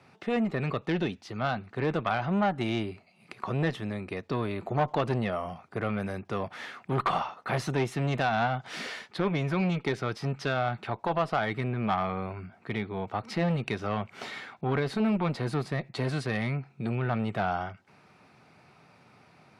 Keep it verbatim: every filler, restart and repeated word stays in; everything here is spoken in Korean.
표현이 되는 것들도 있지만 그래도 말 한마디 건네주는 게 또 고맙거든요. 그러면은 또 울컥 갈 수도 있습니다. 조민송님께서 진짜 겪어봐서 알겠는 마음, 그리고 박채은님께서 올해 수능 본 재수생, 재수생 눈물 납니다.